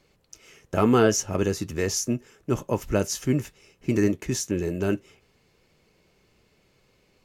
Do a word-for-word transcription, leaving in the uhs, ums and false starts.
Damals habe der Südwesten noch auf Platz fünf hinter den Küstenländern